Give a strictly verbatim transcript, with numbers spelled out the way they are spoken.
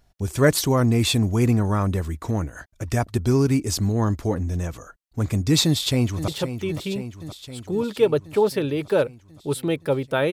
With threats to our nation waiting around every corner, adaptability is more important than ever. When conditions change with छपती थी, school के बच्चों से लेकर उसमें कविताएं